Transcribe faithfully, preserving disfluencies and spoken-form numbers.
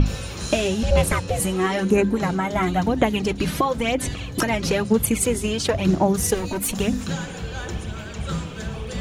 Eh yingasabhizi ngayo ke kulamalanga kodwa ke nje before that ngicela nje ukuthi sizisho and also ukuthi ke